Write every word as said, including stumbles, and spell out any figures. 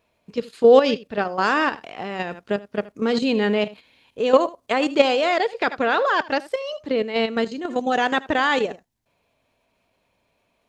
que foi para lá, é, pra, pra, imagina, né? Eu, a ideia era ficar para lá para sempre, né? Imagina, eu vou morar na praia.